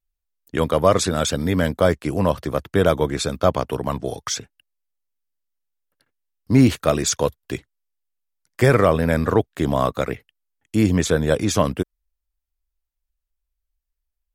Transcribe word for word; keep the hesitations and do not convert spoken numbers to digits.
jonka varsinaisen nimen kaikki unohtivat pedagogisen tapaturman vuoksi. Miihkaliskotti, kerrallinen rukkimaakari, ihmisen ja ison ty-